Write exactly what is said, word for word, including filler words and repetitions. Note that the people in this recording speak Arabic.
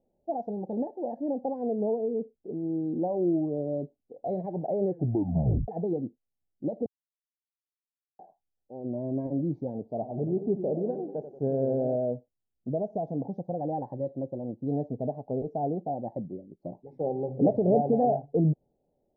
سبع سنين مكالمات. واخيرا طبعا اللي هو ايه لو اي حاجه باي العاديه دي، لكن ما, ما عنديش يعني بصراحه غير يوتيوب تقريبا بس. ده بس عشان بخش اتفرج عليه على حاجات مثلا في ناس متابعها كويسه عليه فبحبه يعني بصراحه. ما شاء الله. لكن غير كده